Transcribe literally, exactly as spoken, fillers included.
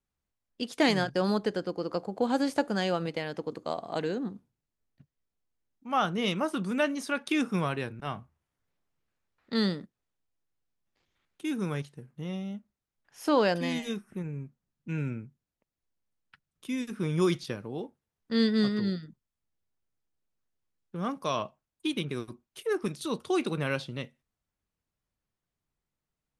行きたいなっうん。て思ってたとことか、ここ外したくないわみたいなとことかある？まあね、まず無難にそれはきゅうふんはあるやんな。うん。きゅうふんは生きたよね。そうやね。きゅうふん、うん。きゅうふん余市やろ。うんあと、うんでもなんか、聞いてんけど、きゅうふんってちょっと遠いところにあるらしいね。